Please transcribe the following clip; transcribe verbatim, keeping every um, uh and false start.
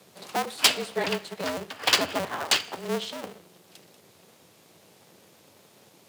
The toast is ready to be taken out of the machine.